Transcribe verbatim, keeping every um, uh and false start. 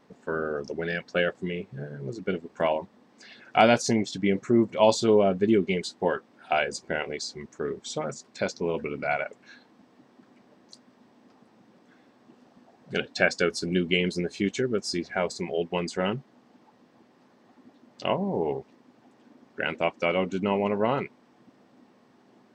for the Winamp player for me. It was a bit of a problem. Uh, that seems to be improved. Also, uh, video game support uh, is apparently some improved. So let's test a little bit of that out. I'm going to test out some new games in the future, but see how some old ones run. Oh, Grand Theft Auto did not want to run.